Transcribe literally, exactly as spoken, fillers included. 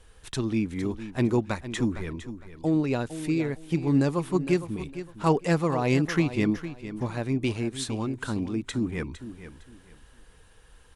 to leave you and go back to him. Only I fear he will never forgive me, however I entreat him, for having behaved so unkindly to him.